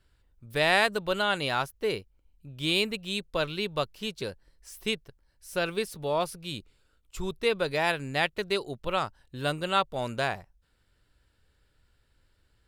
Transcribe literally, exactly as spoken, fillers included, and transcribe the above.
वैध बनाने आस्तै गेंद गी परली बक्खी च स्थित सर्विस बॉक्स गी छूह्‌ते बगैर नैट्ट दे उप्परा लंघना पौंदा ऐ।